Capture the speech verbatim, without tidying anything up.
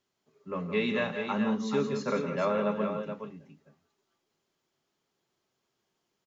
Longueira anunció que se retiraba de la política.